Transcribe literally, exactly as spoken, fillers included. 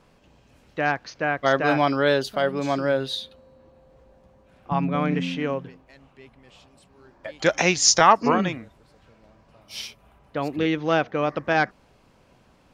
Stack, stack, Fire stack. Bloom on Riz, Fire Bloom on Riz. I'm going to shield. Hey, stop running. Don't leave left, go out the back.